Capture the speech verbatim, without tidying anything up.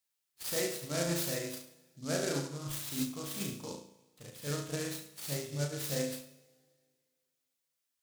seis nueve seis, nueve uno cinco cinco, tres cero tres, seis nueve seis,